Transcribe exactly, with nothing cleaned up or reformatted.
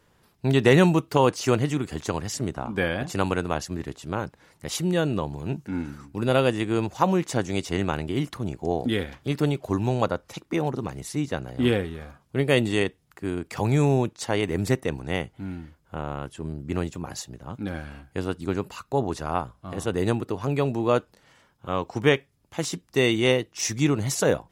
이제 내년부터 지원해주기로 결정을 했습니다. 네. 지난번에도 말씀드렸지만 십 년 넘은 음. 우리나라가 지금 화물차 중에 제일 많은 게 일 톤이고 예. 일 톤이 골목마다 택배용으로도 많이 쓰이잖아요. 예, 예. 그러니까 이제 그 경유차의 냄새 때문에 음. 아, 좀 민원이 좀 많습니다. 네. 그래서 이걸 좀 바꿔보자 해서 어. 내년부터 환경부가 어, 구백팔십 대에 주기로는 했어요.